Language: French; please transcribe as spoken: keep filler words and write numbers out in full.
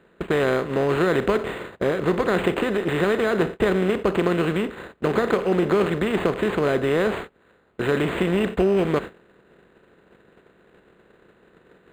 mais euh, mon jeu à l'époque, euh, je veux pas quand j'étais kid, j'ai jamais été capable de terminer Pokémon Ruby. Donc quand que Omega Ruby est sorti sur la D S, je l'ai fini pour me